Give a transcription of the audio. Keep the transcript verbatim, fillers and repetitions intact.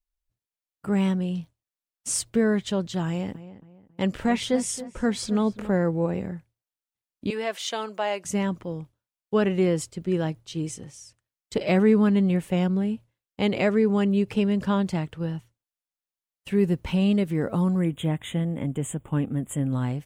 Grammy, spiritual giant, and precious personal prayer warrior, you have shown by example what it is to be like Jesus to everyone in your family and everyone you came in contact with. Through the pain of your own rejection and disappointments in life,